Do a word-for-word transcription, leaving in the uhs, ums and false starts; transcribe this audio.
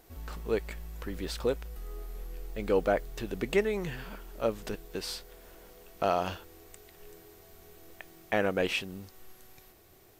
click previous clip and go back to the beginning of the, this uh, animation